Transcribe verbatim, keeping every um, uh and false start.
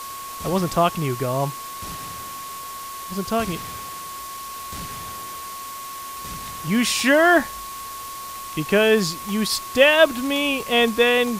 I wasn't talking to you, Gollum. I wasn't talking to you. You sure? Because you stabbed me and then